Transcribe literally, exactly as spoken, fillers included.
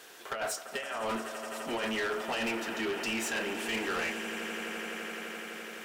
Press down when you're planning to do a descending fingering.